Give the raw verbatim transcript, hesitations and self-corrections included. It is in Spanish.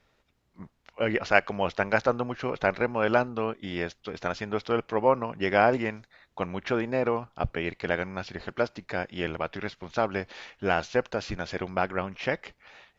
Oye, o sea, como están gastando mucho, están remodelando y esto, están haciendo esto del pro bono, llega alguien con mucho dinero a pedir que le hagan una cirugía plástica y el vato irresponsable la acepta sin hacer un background check